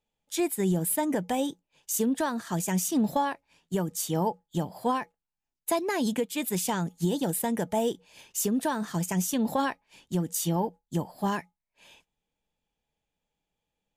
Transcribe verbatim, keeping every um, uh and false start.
栀子有三个杯，形状好像杏花，有球有花。在那一个栀子上也有三个杯，形状好像杏花，有球有花。